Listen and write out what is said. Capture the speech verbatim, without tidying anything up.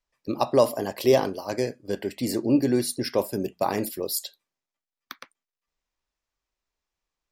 Im Ablauf einer Kläranlage wird durch diese ungelösten Stoffe mit beeinflusst.